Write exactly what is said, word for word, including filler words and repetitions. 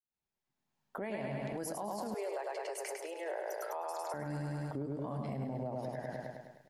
Graham was also re-elected as convener of the cross-party group on animal welfare.